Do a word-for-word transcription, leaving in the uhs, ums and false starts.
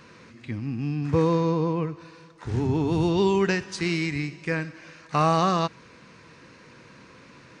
ുമ്പോൾ കൂടെ ചിരിക്കാൻ ആ